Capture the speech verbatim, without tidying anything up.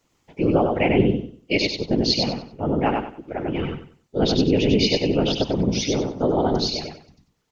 L'actiu del premi és potenciar, valorar i premiar les millors iniciatives de promoció del valencià.